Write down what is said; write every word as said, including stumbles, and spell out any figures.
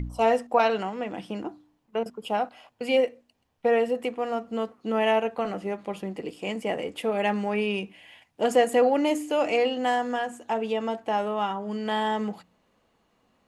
¿Sabes cuál, no? Me imagino. ¿Lo has escuchado? Pues sí, pero ese tipo no, no, no era reconocido por su inteligencia. De hecho, era muy... O sea, según esto, él nada más había matado a una mujer